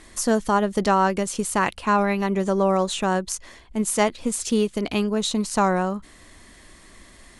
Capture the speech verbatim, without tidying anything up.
So thought of the dog as he sat cowering under the laurel shrubs, and set his teeth in anguish and sorrow.